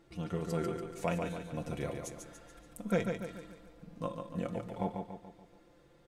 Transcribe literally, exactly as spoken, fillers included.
różnego rodzaju fajnych materiałów. Okej, okay. No nie, o, o,